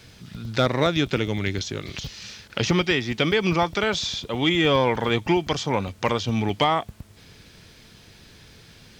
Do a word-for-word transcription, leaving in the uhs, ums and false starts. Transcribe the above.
de radiotelecomunicacions. Això mateix, i també amb nosaltres avui al Radioclub Barcelona per desenvolupar